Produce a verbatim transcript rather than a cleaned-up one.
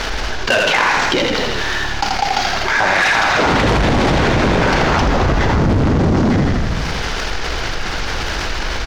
The casket.